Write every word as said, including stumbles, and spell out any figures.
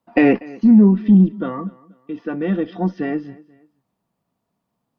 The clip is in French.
est sino-philippin et sa mère est française.